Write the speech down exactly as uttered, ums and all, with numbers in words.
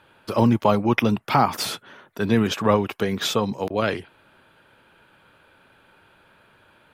only by woodland paths, the nearest road being some away.